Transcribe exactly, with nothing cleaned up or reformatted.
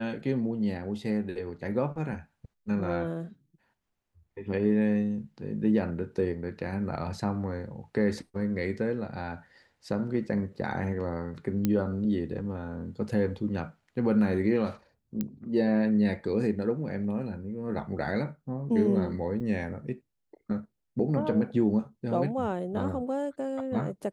ờ, cái mua nhà mua xe đều trả góp hết à, nên là À, phải phải để, để dành để tiền để trả nợ xong rồi ok, xong mới nghĩ tới là à, sắm cái trang trại hay là kinh doanh cái gì để mà có thêm thu nhập. Cái bên này thì kiểu là nhà, nhà cửa thì nó đúng là em nói là nó rộng rãi lắm, nó kiểu là ừ, mỗi nhà nó ít ờ, bốn năm trăm nó mét vuông á chứ không ít. đúng rồi, nó Ờ, không có cái rộng lắm. chật